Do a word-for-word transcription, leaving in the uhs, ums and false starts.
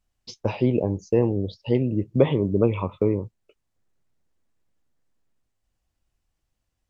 مستحيل انساه، مستحيل يتمحي من دماغي حرفيا.